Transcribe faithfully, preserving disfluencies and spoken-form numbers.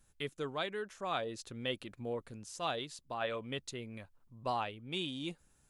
If the writer tries to make it more concise by omitting "by me,"